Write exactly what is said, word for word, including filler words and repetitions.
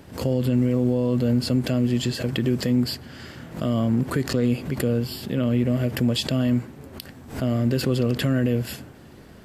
calls in real world, and sometimes you just have to do things um, quickly because, you know, you don't have too much time. Uh, this was an alternative